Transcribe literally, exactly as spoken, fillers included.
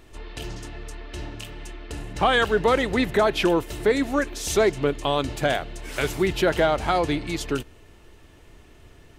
Hi, everybody. We've got your favorite segment on tap as we check out how the Eastern